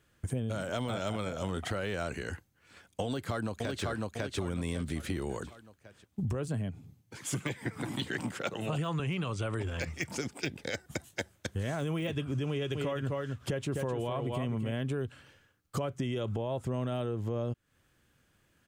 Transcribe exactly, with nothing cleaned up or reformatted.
All right, I'm gonna I'm gonna I'm gonna try you out here. Only Cardinal catcher, Only Cardinal catcher win the M V P award. Bresnahan. You're incredible. Well, he'll know, he knows everything. Yeah. Then we had the then we had the we Cardinal, had the Cardinal catcher, catcher for a while. For a while became, became a manager. Caught the uh, ball thrown out of. Uh,